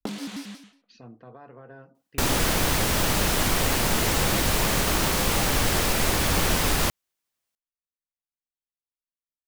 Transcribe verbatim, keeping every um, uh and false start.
Santa Bárbara tiene...